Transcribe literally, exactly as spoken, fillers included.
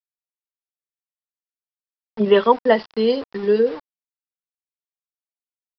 Il est remplacé le